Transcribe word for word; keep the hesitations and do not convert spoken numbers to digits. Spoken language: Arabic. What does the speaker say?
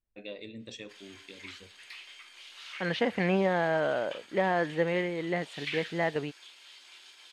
حاجة ايه اللي انت شايفه فيها بالظبط؟ انا شايف ان هي لها زمايل، لها سلبيات لها ايجابيات.